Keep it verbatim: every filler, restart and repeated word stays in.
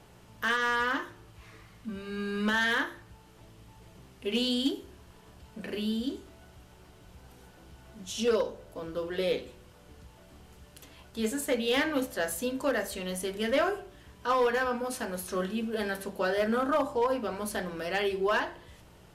A, ma, ri, ri, yo, con doble L. Y esas serían nuestras cinco oraciones del día de hoy. Ahora vamos a nuestro libro, a nuestro cuaderno rojo y vamos a numerar igual